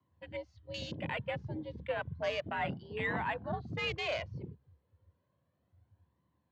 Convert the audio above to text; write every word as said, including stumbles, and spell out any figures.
this week. I guess I'm just gonna play it by ear. I will say this.